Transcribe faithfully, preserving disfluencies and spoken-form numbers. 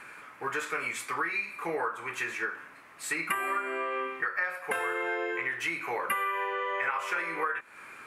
we're just going to use three chords, which is your C chord, your F chord, and your G chord. And I'll show you where to